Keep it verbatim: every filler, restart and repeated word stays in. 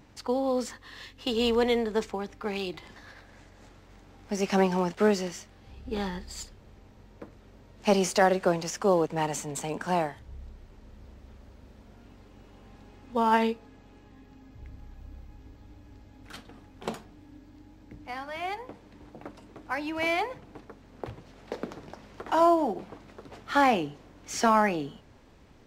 Schools. He, he went into the fourth grade. Was he coming home with bruises? Yes. Had he started going to school with Madison Saint Clair? Why? Ellen? Are you in? Oh, hi. Sorry.